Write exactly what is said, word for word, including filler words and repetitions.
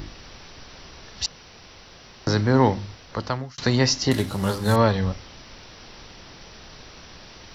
заберу, потому что я с телеком разговариваю.